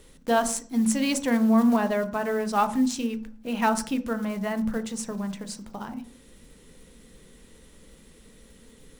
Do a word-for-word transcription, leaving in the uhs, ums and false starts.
Thus, in cities during warm weather, butter is often cheap. A housekeeper may then purchase her winter supply.